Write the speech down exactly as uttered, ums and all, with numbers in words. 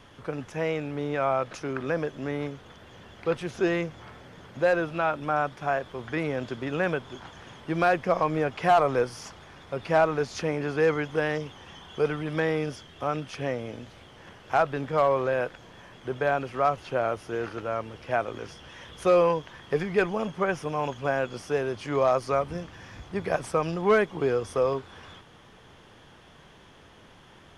contain me or to limit me. But you see, that is not my type of being, to be limited. You might call me a catalyst. A catalyst changes everything, but it remains unchanged. I've been called that. The Baroness Rothschild says that I'm a catalyst. So if you get one person on the planet to say that you are something, you got something to work with. So